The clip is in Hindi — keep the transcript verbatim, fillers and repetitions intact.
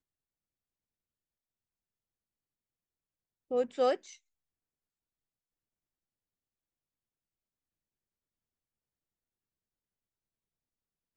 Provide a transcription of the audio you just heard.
सोच सोच।